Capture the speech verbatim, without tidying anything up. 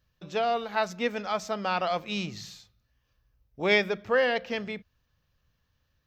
Allah has given us a matter of ease, where the prayer can be